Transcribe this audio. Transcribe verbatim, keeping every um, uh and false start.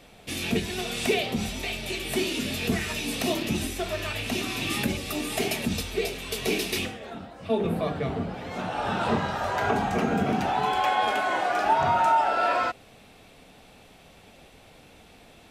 Hold the fuck up.